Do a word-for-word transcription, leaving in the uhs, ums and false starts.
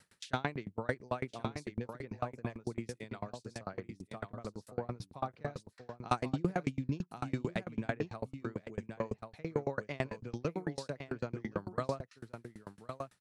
shined a bright light on significant health inequities in our society. We've talked about it before on this podcast, uh, and you have a unique view at United Health Group with both payor and delivery sectors under your umbrella.